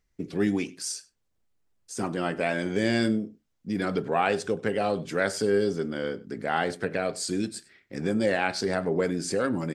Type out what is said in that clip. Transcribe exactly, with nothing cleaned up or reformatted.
in three weeks, something like that. And then, you know, the brides go pick out dresses and the, the guys pick out suits. And then they actually have a wedding ceremony.